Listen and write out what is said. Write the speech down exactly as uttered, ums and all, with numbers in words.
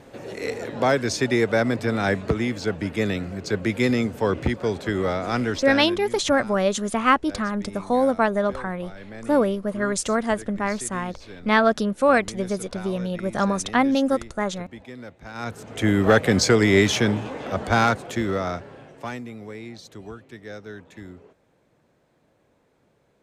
By the city of Edmonton, I believe is a beginning. It's a beginning for people to uh, understand. The remainder of the short voyage was a happy time to the whole of our little party. Chloe, with her restored husband by her side, now looking forward to the visit to Viamede with almost unmingled pleasure. Begin a path to reconciliation, a path to uh, finding ways to work together to